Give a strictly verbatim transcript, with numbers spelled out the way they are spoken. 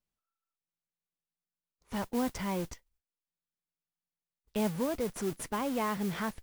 verurteilt. Er wurde zu zwei Jahren Haft